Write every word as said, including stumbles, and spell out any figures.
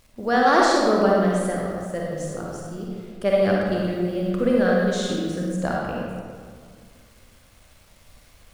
Well, I shall go by myself, said Wessolowski, getting up eagerly and putting on his shoes and stockings.